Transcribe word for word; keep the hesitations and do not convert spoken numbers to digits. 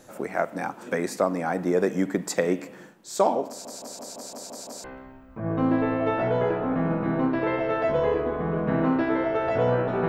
we have now, based on the idea that you could take salts